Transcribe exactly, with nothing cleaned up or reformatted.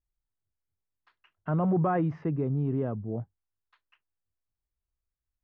Anọ mụbaa ise ga-enye iri abụọ.